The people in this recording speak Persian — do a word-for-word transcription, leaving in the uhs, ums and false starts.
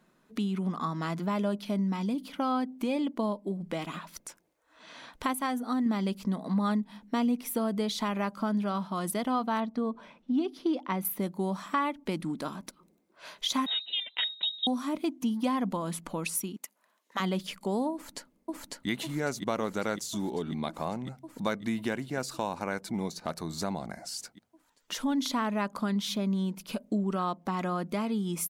بیرون آمد ولکن ملک را دل با او برفت. پس از آن ملک نعمان ملک زاده شرکان را حاضر آورد و یکی از سه گوهر بدو داد. شرکان گوهر دیگر باز پرسید. ملک گفت یکی از برادرت ذو المکان و دیگری از خواهرت نزهت الزمان است. چون شرکان شنید که او را برادری است